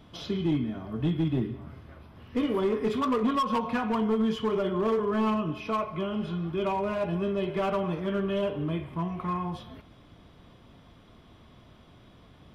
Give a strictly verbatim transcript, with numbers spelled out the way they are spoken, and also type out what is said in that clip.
C D now, or D V D. Anyway, it's one of you know those old cowboy movies where they rode around and shot guns and did all that, and then they got on the internet and made phone calls.